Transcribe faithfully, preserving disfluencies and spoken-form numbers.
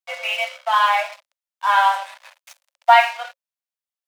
defeated by um, by